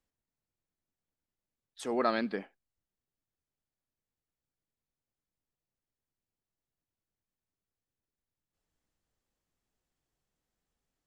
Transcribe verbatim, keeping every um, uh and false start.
Seguramente.